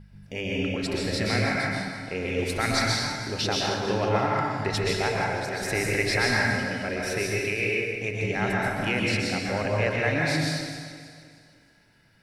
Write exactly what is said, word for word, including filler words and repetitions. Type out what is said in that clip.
En cuestión de semanas, eh, Lufthansa los ha vuelto a despegar desde hace tres años. Me parece que Etihad también, Singapore Airlines